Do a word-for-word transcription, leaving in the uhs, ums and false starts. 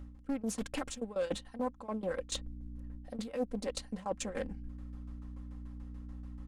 Prudence had kept her word, had not gone near it, and he opened it and helped her in.